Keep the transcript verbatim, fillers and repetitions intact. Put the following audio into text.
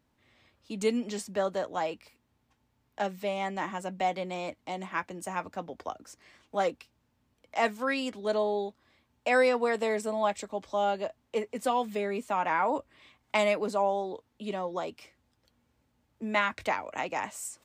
He didn't just build it like a van that has a bed in it and happens to have a couple plugs. Like, every little area where there's an electrical plug, it, it's all very thought out, and it was all, you know, like, mapped out, I guess.